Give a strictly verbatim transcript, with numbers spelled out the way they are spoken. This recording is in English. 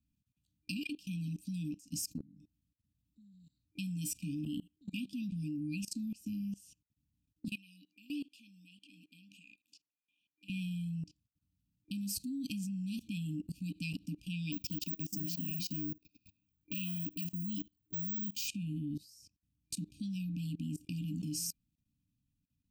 It can influence a school. In this county, it can bring resources, you know, it can make an impact. And, and a school is nothing without the Parent-Teacher Association. And if we all choose to pull our babies out of this